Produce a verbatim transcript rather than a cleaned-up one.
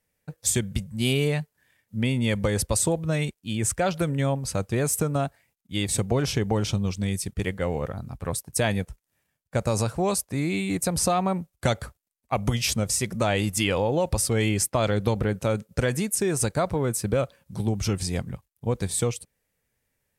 все беднее, менее боеспособной, и с каждым днем, соответственно, ей все больше и больше нужны эти переговоры. Она просто тянет кота за хвост, и тем самым, как обычно всегда и делала, по своей старой доброй традиции, закапывает себя глубже в землю. Вот и все, что...